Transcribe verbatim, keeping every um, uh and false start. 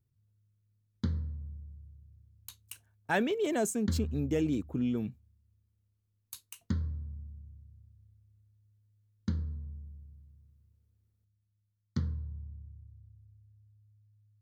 Aminu yana son cin indale kullum.